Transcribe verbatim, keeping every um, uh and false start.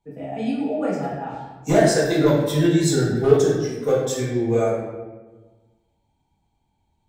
with it. Are you always like that? Yes, I think opportunities are important. You've got to, uh,